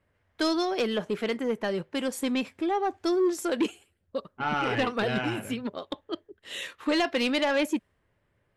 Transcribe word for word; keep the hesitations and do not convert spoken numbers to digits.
todo en los diferentes estadios, pero se mezclaba todo el sonido. Ay, era malísimo. Claro. Fue la primera vez y